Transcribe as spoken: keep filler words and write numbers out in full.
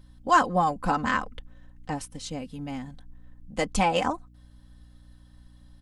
"What won't come out?" asked the Shaggy Man. "The tail?"